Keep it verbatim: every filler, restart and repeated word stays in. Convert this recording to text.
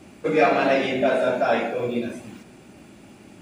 योग्य आम्हाला एकाचा काय कमी नसते.